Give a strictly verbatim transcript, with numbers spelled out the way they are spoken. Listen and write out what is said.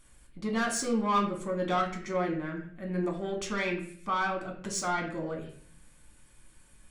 It did not seem long before the doctor joined them, and then the whole train filed up the side gully.